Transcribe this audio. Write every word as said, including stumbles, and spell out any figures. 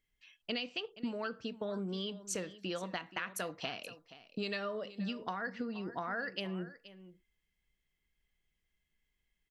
And I think and more I think people more need people to need feel to that feel that's that okay. That's okay. You know, you know, you are who you, you are, are, and, and